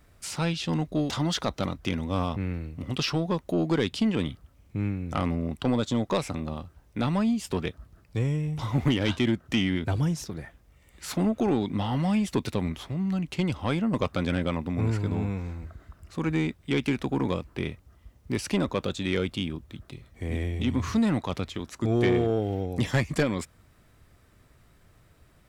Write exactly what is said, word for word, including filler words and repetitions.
最初のこう楽しかったなっていうのが、うん、もうほんと小学校ぐらい近所に、うん、あの友達のお母さんが生イーストでパンを焼いてるっていう、生イーストでその頃生イーストって多分そんなに手に入らなかったんじゃないかなと思うんですけど、うん、それで焼いてるところがあって、で好きな形で焼いていいよって言って、自分船の形を作って焼いたの。